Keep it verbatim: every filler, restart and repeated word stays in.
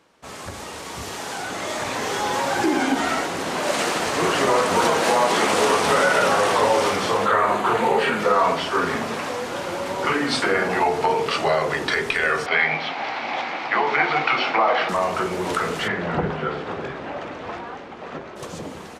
Downstream. Please stay in your boats while we take care of things. Your visit to Splash Mountain will continue in just a minute.